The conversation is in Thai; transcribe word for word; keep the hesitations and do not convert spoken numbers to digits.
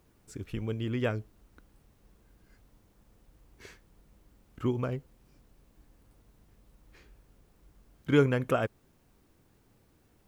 สื่อพิมพ์วันนี้หรือยังรู้ไหมเรื่องนั้นกลาย